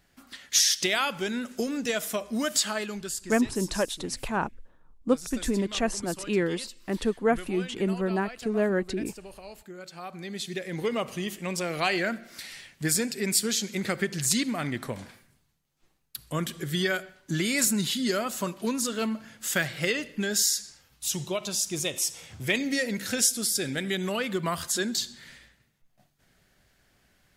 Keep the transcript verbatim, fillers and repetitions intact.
Remsen touched his cap, looked between the chestnut's ears, and took refuge in vernacularity. Wir sind inzwischen in Kapitel sieben angekommen. Und wir lesen hier von unserem Verhältnis zu Gottes Gesetz. Wenn wir in Christus sind, wenn wir neu gemacht sind,